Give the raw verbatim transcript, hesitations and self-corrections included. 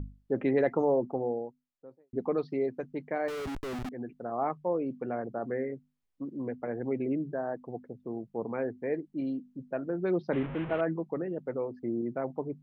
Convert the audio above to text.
Yo quisiera como, como, no sé, yo conocí a esta chica en, en- en el trabajo y pues la verdad me, me parece muy linda, como que su forma de ser y, y tal vez me gustaría intentar algo con ella, pero sí da un poquito